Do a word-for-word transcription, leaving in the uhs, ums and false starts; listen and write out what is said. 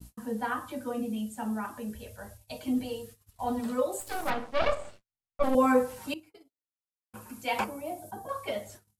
For that, you're going to need some wrapping paper. It can be unrolled still like this, or you could decorate a bucket